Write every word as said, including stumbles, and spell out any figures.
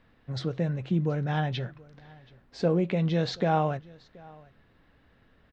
within the keyboard manager. So we can just go and